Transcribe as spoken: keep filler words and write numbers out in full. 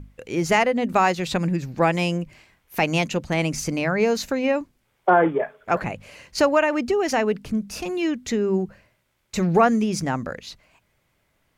Is that an advisor, someone who's running financial planning scenarios for you? Uh, yes. Okay. So what I would do is I would continue to to run these numbers.